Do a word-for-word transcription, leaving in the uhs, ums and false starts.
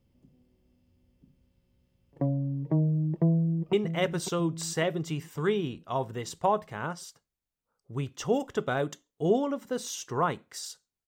In episode seventy-three of this podcast, we talked about all of the strikes